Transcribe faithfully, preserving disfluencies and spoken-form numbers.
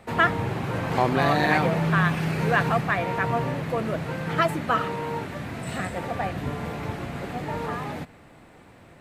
พร้อมแล้วเดี๋ยวพาดีกว่าเข้าไปนะคะเพราะโกนหนวดห้าสิบบาทพากันเข้าไป